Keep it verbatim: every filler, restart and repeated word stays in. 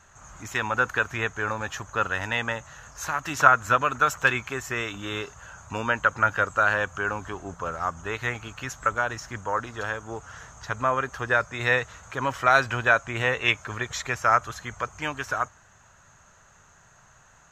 इसे मदद करती है पेड़ों में छुपकर रहने में। साथ ही साथ ज़बरदस्त तरीके से ये मूवमेंट अपना करता है पेड़ों के ऊपर। आप देख रहे हैं कि किस प्रकार इसकी बॉडी जो है वो छद्मावृत हो जाती है, कैमोफ्लेज्ड हो जाती है एक वृक्ष के साथ, उसकी पत्तियों के साथ।